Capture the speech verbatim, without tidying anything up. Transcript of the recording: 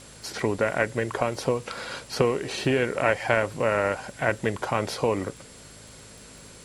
through the admin console. So here I have uh, admin console